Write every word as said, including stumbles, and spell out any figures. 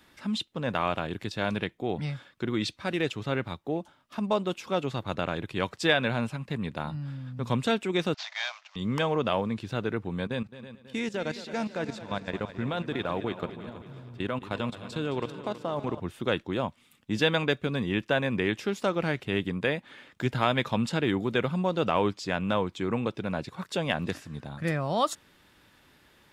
삼십 분에 나와라 이렇게 제안을 했고 예. 그리고 이십팔 일에 조사를 받고 한 번 더 추가 조사 받아라 이렇게 역제안을 한 상태입니다. 음. 검찰 쪽에서 지금 익명으로 나오는 기사들을 보면은 피의자가 시간까지 정하냐 이런 불만들이 나오고 있거든요. 이런 과정 전체적으로 톱밥 싸움으로 볼 수가 있고요. 이재명 대표는 일단은 내일 출석을 할 계획인데 그 다음에 검찰의 요구대로 한 번 더 나올지 안 나올지 이런 것들은 아직 확정이 안 됐습니다. 그래요.